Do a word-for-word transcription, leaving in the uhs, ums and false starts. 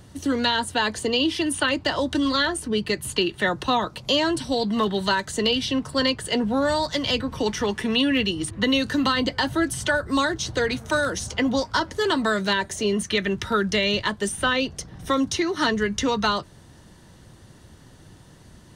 through mass vaccination site that opened last week at State Fair Park and hold mobile vaccination clinics in rural and agricultural communities. The new combined efforts start March thirty-first and will up the number of vaccines given per day at the site from two hundred to about